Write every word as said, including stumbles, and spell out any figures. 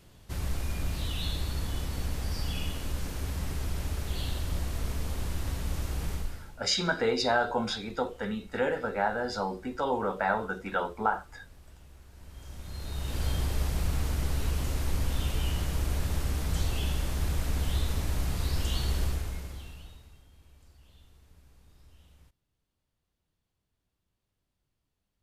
Així mateix ha aconseguit obtenir tres vegades el títol europeu de tir al plat.